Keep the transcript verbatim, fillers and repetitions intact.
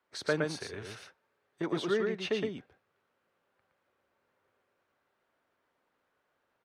expensive. It was really cheap.